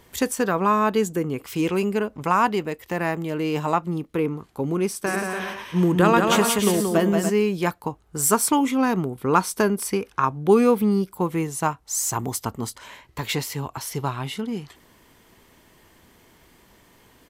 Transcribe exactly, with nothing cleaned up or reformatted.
Předseda vlády Zdeněk Fierlinger, vlády, ve které měli hlavní prim komunisté, mu dala čestnou penzi jako zasloužilému vlastenci a bojovníkovi za samostatnost. Takže si ho asi vážili.